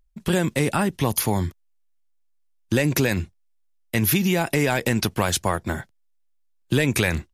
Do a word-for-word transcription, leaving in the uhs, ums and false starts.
Prem A I-platform. Lenklen, NVIDIA A I Enterprise Partner. Lenklen,